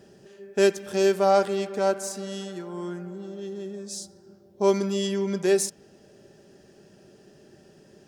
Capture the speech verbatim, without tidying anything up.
et prevaricationis omnium des